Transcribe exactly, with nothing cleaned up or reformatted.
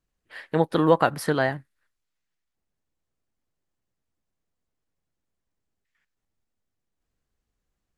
يمت الواقع بصلة يعني.